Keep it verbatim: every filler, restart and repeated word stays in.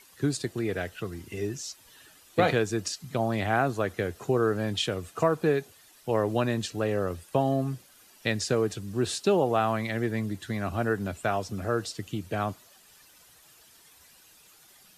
acoustically it actually is, because right. it's only has like a quarter of an inch of carpet or a one inch layer of foam. And so it's we're still allowing everything between one hundred and one thousand hertz to keep bouncing.